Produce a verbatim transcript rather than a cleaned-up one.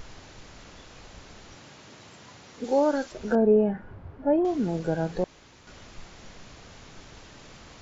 Город в горе, военный городок.